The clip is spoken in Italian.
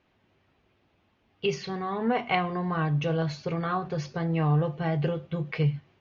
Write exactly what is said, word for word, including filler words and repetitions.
Il suo nome è un omaggio all'astronauta spagnolo Pedro Duque.